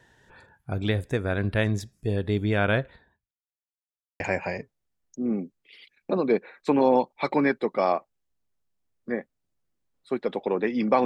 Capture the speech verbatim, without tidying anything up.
अगले हफ्ते Valentine's day भी आ रहा है।はいはい。うん。なので、その箱根とか、ね、そういったところでインバウンド